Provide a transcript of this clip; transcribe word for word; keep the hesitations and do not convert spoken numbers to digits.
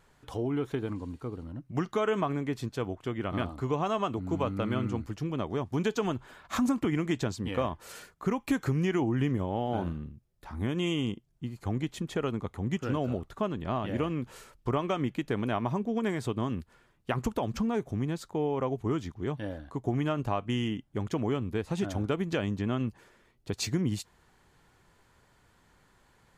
더 올렸어야 되는 겁니까 그러면은? 물가를 막는 게 진짜 목적이라면 아. 그거 하나만 놓고 음. 봤다면 좀 불충분하고요. 문제점은 항상 또 이런 게 있지 않습니까? 예. 그렇게 금리를 올리면 음. 당연히 이게 경기 침체라든가 경기 둔화 그러니까. 오면 어떡하느냐 예. 이런 불안감이 있기 때문에 아마 한국은행에서는 양쪽 다 엄청나게 고민했을 거라고 보여지고요. 예. 그 고민한 답이 영 점 오였는데 사실 정답인지 아닌지는 지금 이